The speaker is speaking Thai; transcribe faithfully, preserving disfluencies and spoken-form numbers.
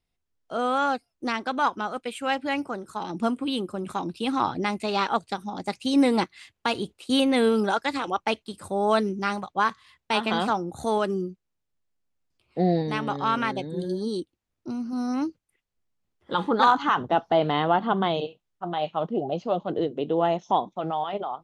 เออนางก็บอกมาเออไปช่วยเพื่อนขนของเพิ่มผู้หญิงขนของที่หอนางจะย้ายออกจากหอจากที่หนึ่งอ่ะไปอีกที่หนึ่งแล้วก็ถามว่าไปกี่คนนางบอกว่าไปอ่าฮะกันสองคนอืนางบอกอ้อมาแบบนี้มอือหือแล้วคุณอ้อแล้วถามกลับไปไหมว่าทำไมทำไมเขาถึงไม่ชวนคนอื่นไปด้วยของเขาน้อยเหรอ